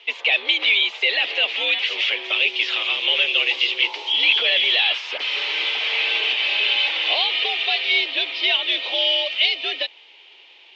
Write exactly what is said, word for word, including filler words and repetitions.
Jusqu'à minuit, c'est l'after-foot. Je vous fais le pari qui sera rarement même dans les dix-huit. Nicolas Villas. En compagnie de Pierre Ducrot et de...